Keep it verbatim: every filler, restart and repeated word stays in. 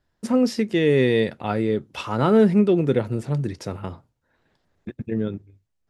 상식에 아예 반하는 행동들을 하는 사람들 있잖아. 예를 들면